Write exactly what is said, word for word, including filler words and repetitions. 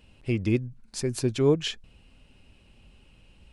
"He did," said Sir George.